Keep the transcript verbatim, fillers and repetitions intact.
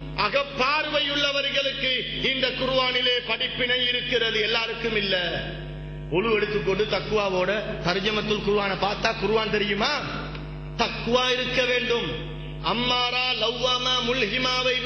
அகப்பார்வையுள்ளவர்களுக்கு இந்த குர்ஆனிலே படிப்பினை இருக்கிறது, எல்லாருக்கும் இல்ல. ஒழு எடுத்துக்கொண்டு தக்வாவோட தர்ஜமத்துல் குர்ஆனை பார்த்தா குர்ஆன் தெரியுமா? தக்வா இருக்க வேண்டும். அம்மாரா லவ்வாமா முல்ஹிமாவை